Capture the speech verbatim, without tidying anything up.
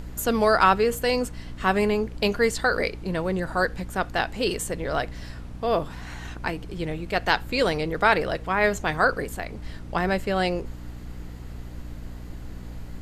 Some more obvious things, having an increased heart rate, you know, when your heart picks up that pace and you're like, oh, I, you know, you get that feeling in your body, like, why is my heart racing? Why am I feeling